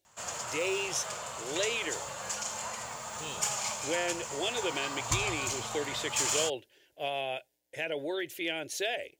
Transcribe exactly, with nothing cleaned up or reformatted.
Days later, hmm. when one of the men, McGeaney, who's thirty-six years old, uh, had a worried fiancée.